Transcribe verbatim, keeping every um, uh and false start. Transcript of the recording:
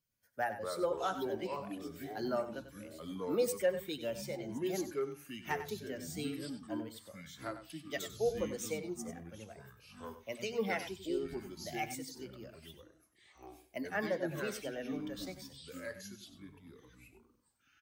while the slow after request along the breast. Misconfigure settings can haptic just save and response. Just open the settings app on your Wi-Fi and then you have to choose the accessibility option. And under the physical and motor section,